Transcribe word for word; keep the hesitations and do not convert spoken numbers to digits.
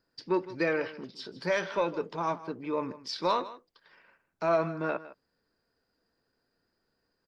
book Derech Mitzvotecha, the path of your mitzvah. Um,